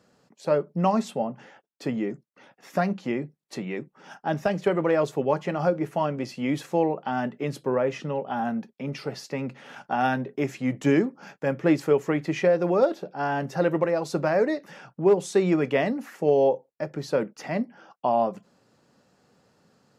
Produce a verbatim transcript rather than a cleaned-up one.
So nice one to you. Thank you to you. And thanks to everybody else for watching. I hope you find this useful and inspirational and interesting. And if you do, then please feel free to share the word and tell everybody else about it. We'll see you again for episode ten of